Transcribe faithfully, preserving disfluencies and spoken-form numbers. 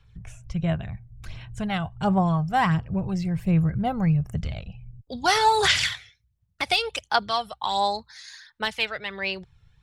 together. So now, of all of that, what was your favorite memory of the day? Well, I think above all, my favorite memory